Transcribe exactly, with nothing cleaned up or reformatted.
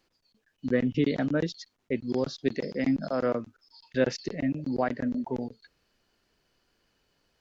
When he emerged, it was with a young Arab, dressed in white and gold.